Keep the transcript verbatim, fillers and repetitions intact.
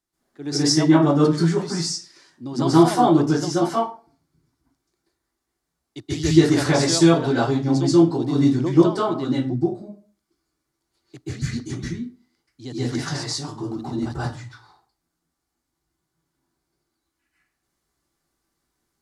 Que le, que le Seigneur m'en donne toujours plus. Nos, nos enfants, nos petits-enfants. Et puis il y a des frères et sœurs de la Réunion Maison qu'on connaît depuis longtemps, qu'on aime beaucoup. Et puis, et puis, il y a des frères et sœurs qu'on ne connaît pas du tout.